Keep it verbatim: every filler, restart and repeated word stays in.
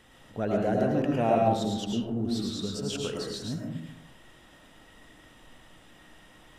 Qualidade do mercado, são os concursos, são essas coisas, né?